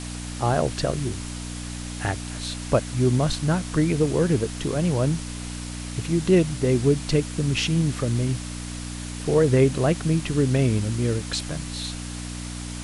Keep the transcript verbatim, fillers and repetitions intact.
I'll tell you, Agnes, but you must not breathe a word of it to anyone. If you did, they would take the machine from me, for they'd like me to remain a mere expense.